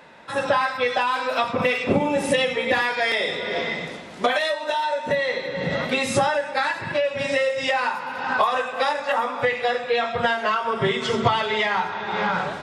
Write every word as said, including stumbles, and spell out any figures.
के दाग अपने खून से मिटा गए। बड़े उदार थे कि सर काट के भी दे दिया और कर्ज हम पे करके अपना नाम भी छुपा लिया।